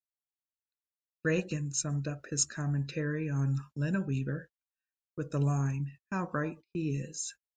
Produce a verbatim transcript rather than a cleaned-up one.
Reagan summed up his commentary on Lina Weaver with the line, "How right he is".